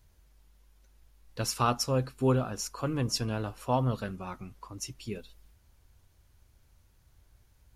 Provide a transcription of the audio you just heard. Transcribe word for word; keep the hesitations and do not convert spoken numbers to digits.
Das Fahrzeug wurde als konventioneller Formelrennwagen konzipiert.